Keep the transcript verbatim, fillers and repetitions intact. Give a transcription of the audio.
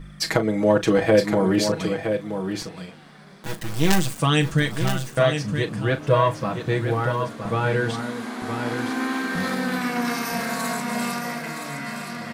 It's coming more to a head more recently. More to a head more recently. After years of fine print contracts and getting ripped off by big wireless providers.